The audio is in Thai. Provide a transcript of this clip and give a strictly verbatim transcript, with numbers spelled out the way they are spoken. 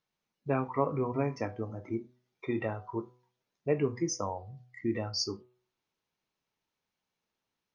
ดาวเคราะห์ดวงแรกจากดวงอาทิตย์คือดาวพุธและดวงที่สองคือดาวศุกร์